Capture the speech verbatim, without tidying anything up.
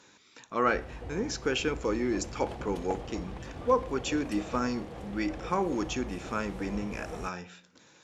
Alright, the next question for you is thought provoking. What would you define wi- how would you define winning at life?